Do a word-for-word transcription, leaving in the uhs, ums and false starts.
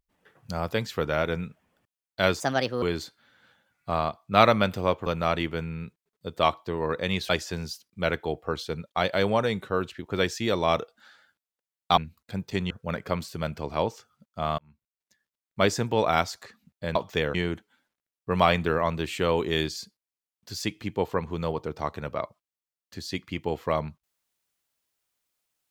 Uh, thanks for that. And as Somebody who who is uh, not a mental health professional, not even a doctor or any licensed medical person, I, I want to encourage people because I see a lot um, continue when it comes to mental health. Um, my simple ask and out there reminder on the show is to seek people from who know what they're talking about, to seek people from